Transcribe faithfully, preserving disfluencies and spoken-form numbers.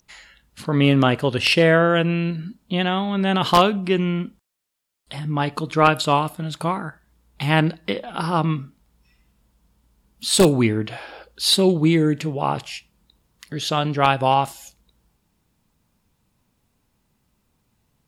for me and Michael to share, and, you know, and then a hug, and and Michael drives off in his car. And it, um, so weird. So weird to watch your son drive off